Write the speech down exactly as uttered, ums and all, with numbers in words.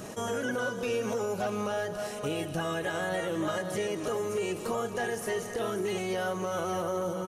নবী মুহাম্মদ এই ধরার মাঝে তুমি খোদার শ্রেষ্ঠ নিয়ামত।